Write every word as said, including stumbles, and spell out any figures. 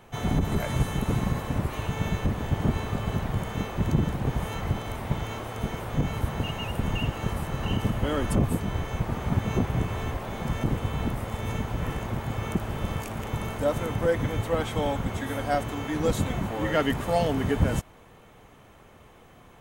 Very tough. Definite breaking the threshold, but you're going to have to be listening for it. You got to be crawling to get that.